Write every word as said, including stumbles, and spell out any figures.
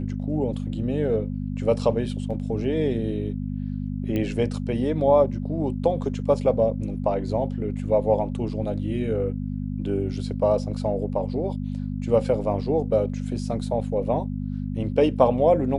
Du coup, entre guillemets, euh, tu vas travailler sur son projet et, et je vais être payé, moi, du coup, autant que tu passes là-bas. Donc, par exemple, tu vas avoir un taux journalier euh, de, je sais pas, cinq cents euros par jour. Tu vas faire vingt jours, bah, tu fais cinq cents fois vingt. Et il me paye par mois le nombre